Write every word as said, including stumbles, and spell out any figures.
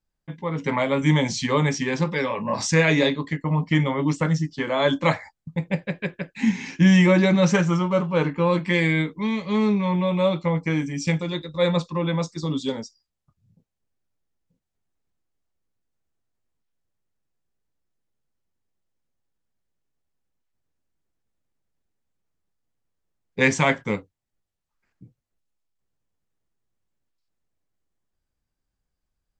por el tema de las dimensiones y eso, pero no sé, hay algo que como que no me gusta ni siquiera el traje. Y digo yo, no sé, este superpoder como que, mm, mm, no, no, no, como que sí siento yo que trae más problemas que soluciones. Exacto.